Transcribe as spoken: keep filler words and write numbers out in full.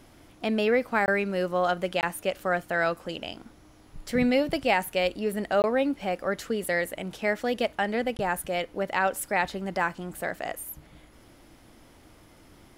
and may require removal of the gasket for a thorough cleaning. To remove the gasket, use an O-ring pick or tweezers and carefully get under the gasket without scratching the docking surface.